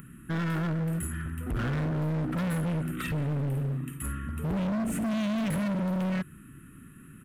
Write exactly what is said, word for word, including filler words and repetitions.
ഭവിച്ചു